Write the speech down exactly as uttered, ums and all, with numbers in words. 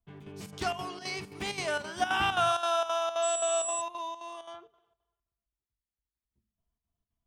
Just don't leave me alone.